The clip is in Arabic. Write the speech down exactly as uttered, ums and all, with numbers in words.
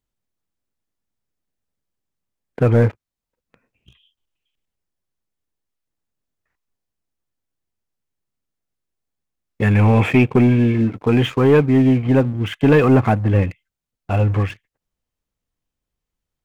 تمام. يعني هو في كل كل شويه بيجي يجي لك مشكله يقول لك عدلها لي على البروجكت.